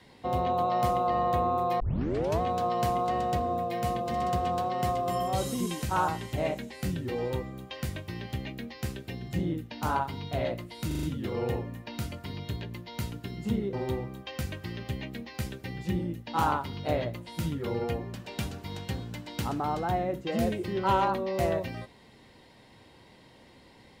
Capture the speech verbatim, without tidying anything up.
D A S C O D A S C O D O G A S C O Amala é G A S